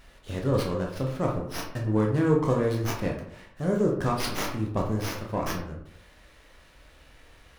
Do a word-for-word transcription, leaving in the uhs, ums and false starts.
He had also left some freckles, and wore narrow collar in his head, and little cuffs and sleeve buttons to fasten them.